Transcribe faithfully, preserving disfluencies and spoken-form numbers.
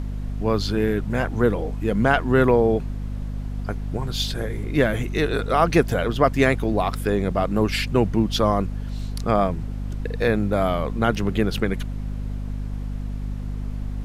Was it Matt Riddle? Yeah, Matt Riddle. I want to say, yeah, it, I'll get to that. It was about the ankle lock thing, about no sh no boots on, um, and uh, Nigel McGuinness made a